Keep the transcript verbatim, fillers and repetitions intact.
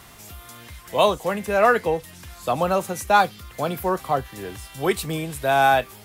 Well, according to that article, someone else has stacked twenty-four cartridges, which means that